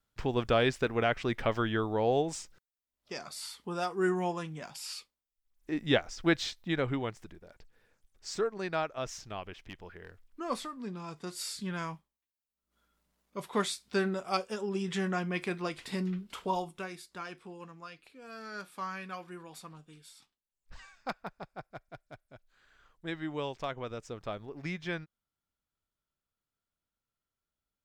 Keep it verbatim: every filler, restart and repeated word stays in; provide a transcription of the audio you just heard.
pool of dice that would actually cover your rolls. Yes, without re-rolling, yes. It, yes, which, you know, who wants to do that? Certainly not us snobbish people here. No, certainly not. That's, you know... Of course, then uh, at Legion, I make it like ten, twelve dice die pool, and I'm like, uh, fine, I'll re-roll some of these. Maybe we'll talk about that sometime. Legion...